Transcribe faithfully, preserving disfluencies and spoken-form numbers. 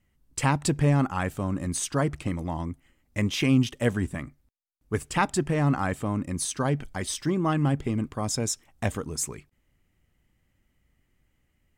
Tap to Pay on iPhone and Stripe came along and changed everything. With Tap to Pay on iPhone and Stripe, I streamlined my payment process effortlessly.